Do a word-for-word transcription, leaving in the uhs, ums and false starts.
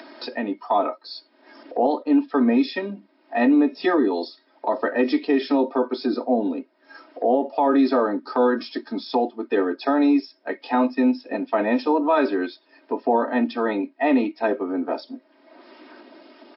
to any products. All information and materials are for educational purposes only. All parties are encouraged to consult with their attorneys, accountants, and financial advisors before entering any type of investment.